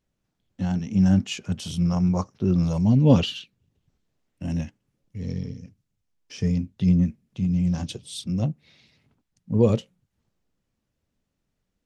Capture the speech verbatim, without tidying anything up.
Yani inanç açısından baktığın zaman var. Yani e, şeyin dinin dini inanç açısından var.